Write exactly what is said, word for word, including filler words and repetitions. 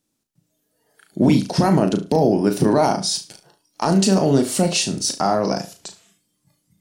We crammer the bowl with a rasp until only fractions are left.